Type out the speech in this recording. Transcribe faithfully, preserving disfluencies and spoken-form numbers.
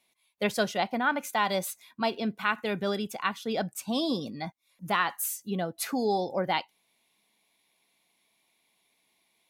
Their socioeconomic status might impact their ability to actually obtain that, you know, tool or that